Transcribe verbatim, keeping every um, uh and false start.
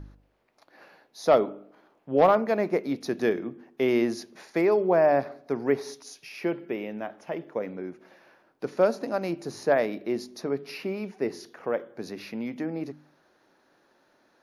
So what I'm going to get you to do is feel where the wrists should be in that takeaway move. The first thing I need to say is to achieve this correct position, you do need to